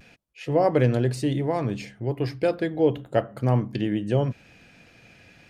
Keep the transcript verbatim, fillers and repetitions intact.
Швабрин Алексей Иваныч вот уж пятый год как к нам переведен.